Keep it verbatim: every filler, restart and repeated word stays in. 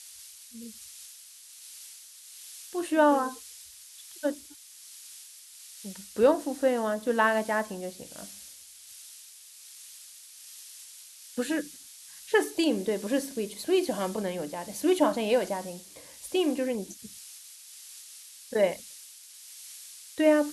不需要啊，这个不不用付费吗？就拉个家庭就行了。不是，是 Steam 对，不是 Switch，Switch 好像不能有家庭，Switch 好像也有家庭，Steam 就是你对对啊，